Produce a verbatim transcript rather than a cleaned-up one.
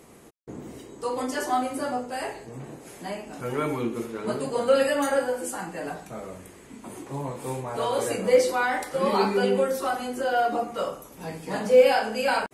तो कोणत्या स्वामींचा भक्त आहे? नाही का? सगळं बोलतो. मग तू गोंदवलेकर महाराजांचं सांग त्याला. तो सिद्धेश्वर तो अक्कलकोट स्वामींचा भक्त म्हणजे अगदी